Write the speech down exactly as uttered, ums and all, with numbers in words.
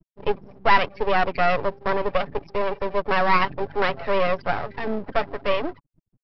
ecstatic to be able to go. It was one of the best experiences of my life and for my career as well. And the best of them?